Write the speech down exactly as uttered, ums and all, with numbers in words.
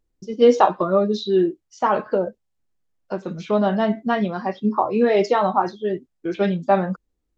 这些小朋友就是下了课，呃，怎么说呢？那那你们还挺好，因为这样的话，就是比如说你们在门口。